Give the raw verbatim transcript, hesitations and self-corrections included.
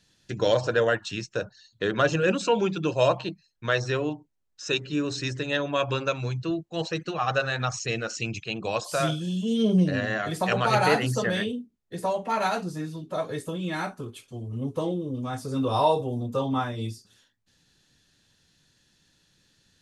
que gosta, né? O artista. Eu imagino, eu não sou muito do rock, mas eu sei que o System é uma banda muito conceituada, né? Na cena, assim, de quem gosta, Sim, é, eles é estavam uma parados referência, né? também. Eles estavam parados, eles não tá- eles estão em ato, tipo, não estão mais fazendo álbum, não estão mais.